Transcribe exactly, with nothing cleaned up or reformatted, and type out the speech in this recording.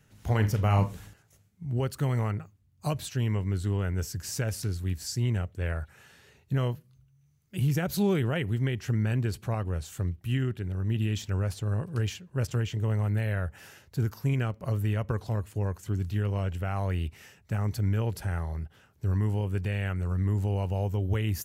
points about what's going on upstream of Missoula and the successes we've seen up there. You know, he's absolutely right. We've made tremendous progress from Butte and the remediation and restoration, restoration going on there to the cleanup of the upper Clark Fork through the Deer Lodge Valley down to Milltown, the removal of the dam, the removal of all the waste